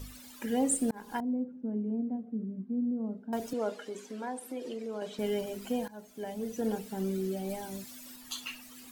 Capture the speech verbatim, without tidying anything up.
Grace na Alex walienda kijijini wakati wa Krismasi ili washerehekee hafla hizo na familia yao.